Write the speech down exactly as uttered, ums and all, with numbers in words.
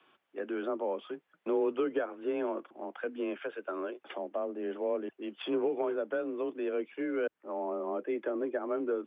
il y a deux ans passés. Nos deux gardiens ont, ont très bien fait cette année. Si on parle des joueurs, les, les petits nouveaux qu'on les appelle, nous autres, les recrues, euh, ont, ont été étonnés quand même de,